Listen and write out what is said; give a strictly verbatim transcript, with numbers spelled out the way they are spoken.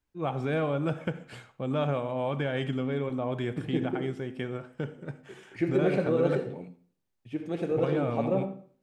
لحظة ولا ولا اقعدي يا عجل باين ولا اقعدي يا تخينة حاجة زي كده. شفت ده المشهد خلي وهو داخل بالك. شفت المشهد وهو داخل مية م- المحاضره.